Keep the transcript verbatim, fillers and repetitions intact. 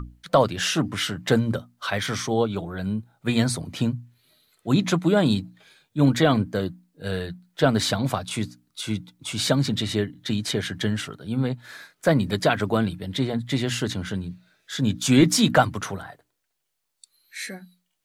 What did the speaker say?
到底是不是真的，还是说有人危言耸听？我一直不愿意用这样的呃这样的想法去去去相信这些这一切是真实的，因为在你的价值观里边，这些这些事情是你是你绝技干不出来的。是，